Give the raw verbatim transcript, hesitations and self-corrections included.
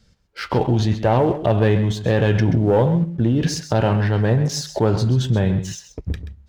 Sco usitau havein nus era giu uonn plirs arranschaments quels dus meins.